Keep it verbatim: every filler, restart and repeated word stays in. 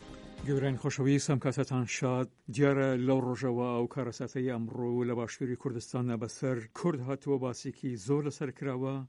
گەورانی خۆشەوی سام کاتتان شاد. دیارە لەو ڕۆژەوە ئەو کارەساتەی ئەمڕۆ لە باشووری کوردستانە بەسەر کورد هاتووە باسێکی زۆر لەسەر کراوە